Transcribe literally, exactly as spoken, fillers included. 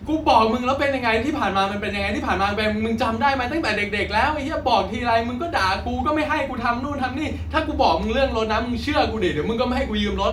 กูบอกมึงแล้วเป็นยังไงที่ผ่านมามันเป็นยังไงที่ผ่านมาเป็นมึงจำได้ไหมตั้งแต่เด็กๆแล้วไอ้เหี้ยบอกทีไรมึงก็ด่ากูก็ไม่ให้กูทำนู่นทำนี่ถ้ากูบอกมึงเรื่องรถนะมึงเชื่อกูดิเดี๋ยวมึงก็ไม่ให้กูยืมรถ